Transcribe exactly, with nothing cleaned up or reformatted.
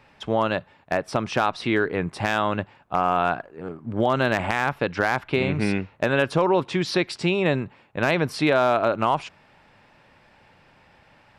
It's one at, at some shops here in town, uh, one and a half at DraftKings, mm-hmm. and then a total of two sixteen, and, and I even see a, an off